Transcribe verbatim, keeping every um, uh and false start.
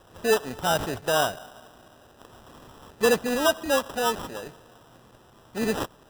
important part is that. But if you look more closely, you just